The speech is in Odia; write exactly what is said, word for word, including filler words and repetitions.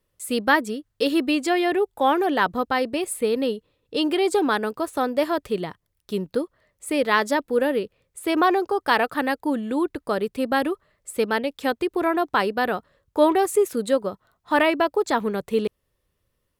ଶିବାଜୀ ଏହି ବିଜୟରୁ କ'ଣ ଲାଭ ପାଇବେ ସେ ନେଇ ଇଂରେଜମାନଙ୍କ ସନ୍ଦେହ ଥିଲା, କିନ୍ତୁ ସେ ରାଜାପୁରରେ ସେମାନଙ୍କ କାରଖାନାକୁ ଲୁଟ କରିଥିବାରୁ ସେମାନେ କ୍ଷତିପୂରଣ ପାଇବାର କୌଣସି ସୁଯୋଗ ହରାଇବାକୁ ଚାହୁଁ ନଥିଲେ।